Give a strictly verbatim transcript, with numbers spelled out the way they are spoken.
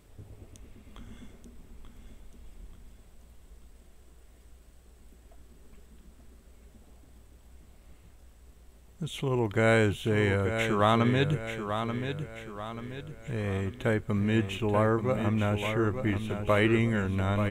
This little guy is a uh, chironomid, chironomid, chironomid, a type of midge larva. I'm not sure if he's a biting or non